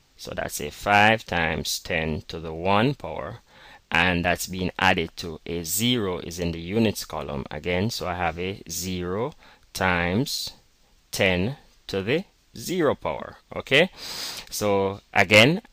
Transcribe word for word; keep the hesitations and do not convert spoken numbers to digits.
So that's a five times ten to the one power, and that's being added to a zero is in the units column again. So I have a zero times ten to the zero power. Okay, so again